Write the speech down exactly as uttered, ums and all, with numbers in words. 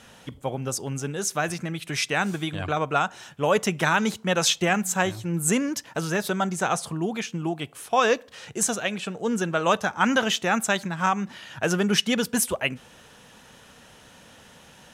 gibt, warum das Unsinn ist, weil sich nämlich durch Sternbewegung, ja. bla bla bla, Leute gar nicht mehr das Sternzeichen ja. sind. Also selbst wenn man dieser astrologischen Logik folgt, ist das eigentlich schon Unsinn, weil Leute andere Sternzeichen haben. Also wenn du Stier bist, bist du eigentlich